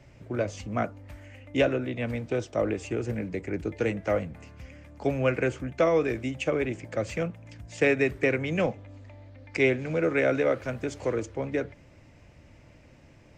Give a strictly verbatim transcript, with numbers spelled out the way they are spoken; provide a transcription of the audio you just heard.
SIMAT y a los lineamientos establecidos en el decreto treinta veinte. Como el resultado de dicha verificación, se determinó que el número real de vacantes corresponde a